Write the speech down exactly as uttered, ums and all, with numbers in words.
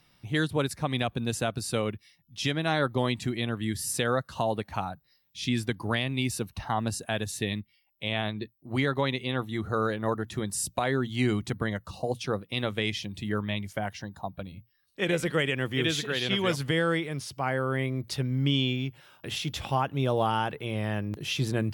Here's what is coming up in this episode. Jim and I are going to interview Sarah Caldicott. She's the grandniece of Thomas Edison, and we are going to interview her in order to inspire you to bring a culture of innovation to your manufacturing company. It is a great interview. It is a great she, interview. She was very inspiring to me. She taught me a lot, and she's an